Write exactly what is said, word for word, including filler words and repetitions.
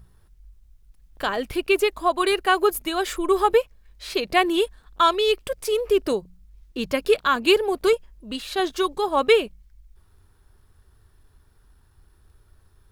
কাল থেকে যে খবরের কাগজ দেওয়া শুরু হবে সেটা নিয়ে আমি একটু চিন্তিত। এটা কি আগের মতোই বিশ্বাসযোগ্য হবে?